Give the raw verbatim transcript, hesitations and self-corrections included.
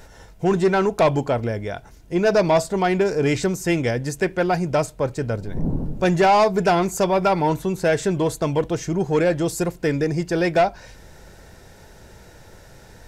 ਹੁਣ जिन्हां नूं काबू कर लिया गया। इन्हां दा मास्टरमाइंड रेशम सिंह है, जिस ते पहला ही दस परचे दर्ज ने। पंजाब विधान सभा का मॉनसून सैशन दो सितंबर तो शुरू हो रहा, जो सिर्फ तीन दिन ही चलेगा।